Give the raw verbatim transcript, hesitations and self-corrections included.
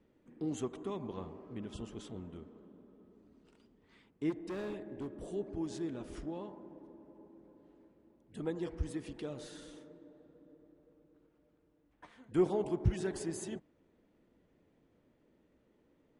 onze octobre mille neuf cent soixante-deux, était de proposer la foi de manière plus efficace, de rendre plus accessible